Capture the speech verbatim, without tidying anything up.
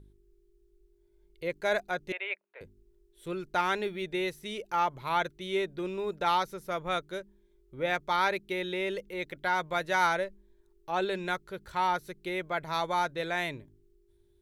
एकर अतिरिक्त, सुल्तान विदेशी आ भारतीय दुनू दाससभक व्यापार के लेल एकटा बजार, अल नख्खास के बढ़ावा देलनि।